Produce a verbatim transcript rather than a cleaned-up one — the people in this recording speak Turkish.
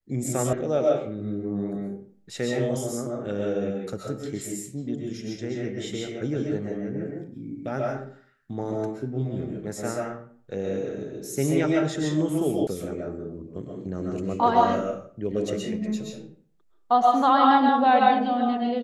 İnsan ne kadar hmm, şey olmasına e, katı kesin bir düşünceyle bir şeye hayır demelerini ben mantıklı bulmuyorum. Mesela e, senin yaklaşımın nasıl oldu söylemleri buldun? İnandırmak ya Ay, da yola çekmek için. aslında aynen bu verdiğin örnekleri